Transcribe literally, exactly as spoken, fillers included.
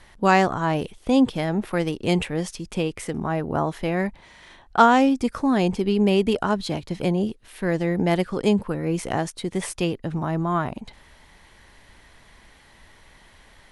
While I thank him for the interest he takes in my welfare, I decline to be made the object of any further medical inquiries as to the state of my mind.